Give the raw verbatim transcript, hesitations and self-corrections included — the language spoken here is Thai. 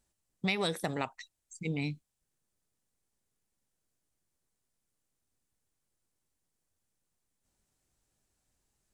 ไม่เวิร์กสำหรับใช่ไหม